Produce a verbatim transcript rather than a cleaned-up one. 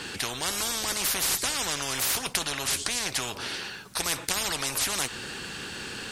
ma non manifestavano il frutto dello Spirito, come Paolo menziona